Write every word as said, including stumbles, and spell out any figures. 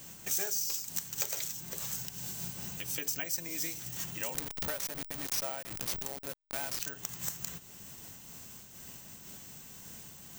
like this. It fits nice and easy. You don't need to press anything inside. You just roll it faster.